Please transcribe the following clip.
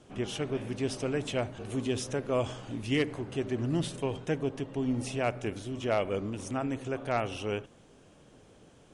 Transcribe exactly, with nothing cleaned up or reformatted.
Pierwszego dwudziestolecia dwudziestego wieku, kiedy mnóstwo tego typu inicjatyw z udziałem znanych lekarzy,